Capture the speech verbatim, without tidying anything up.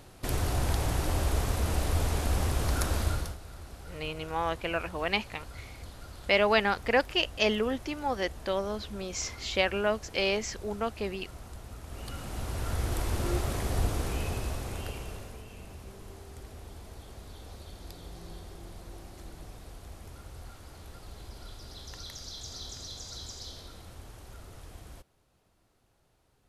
Ni, ni modo que lo rejuvenezcan. Pero bueno, creo que el último de todos mis Sherlocks es uno que vi.